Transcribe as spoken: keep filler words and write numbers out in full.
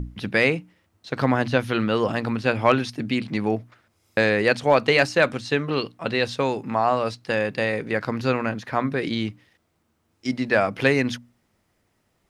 tilbage, så kommer han til at følge med, og han kommer til at holde et stabilt niveau. Øh, jeg tror, at det jeg ser på Simple, og det jeg så meget også, da, da vi har kommenteret nogle af hans kampe i, i de der play-ins,